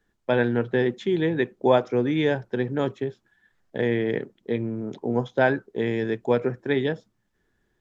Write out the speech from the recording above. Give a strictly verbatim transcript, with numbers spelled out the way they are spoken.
para el norte de Chile, de cuatro días, tres noches, eh, en un hostal eh, de cuatro estrellas,